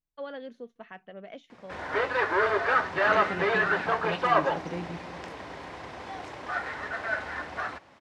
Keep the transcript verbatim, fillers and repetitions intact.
ولا غير صدفه حتى، ما بقاش في خالص. ازيك يا نبيل، ازيك يا نبيل؟